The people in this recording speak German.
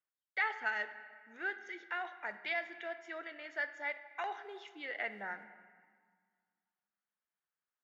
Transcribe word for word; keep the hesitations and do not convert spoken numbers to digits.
Deshalb wird sich auch an der Situation in nächster Zeit auch nicht viel ändern.